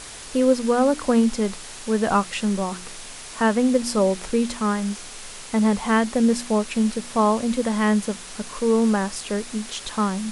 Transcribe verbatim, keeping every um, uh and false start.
He was well acquainted with the auction block, having been sold three times, and had had the misfortune to fall into the hands of a cruel master each time.